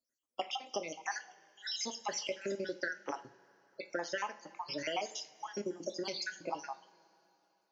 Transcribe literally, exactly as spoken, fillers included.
Aquest comitè és especialment notable, a pesar que posseeix un nombre més important.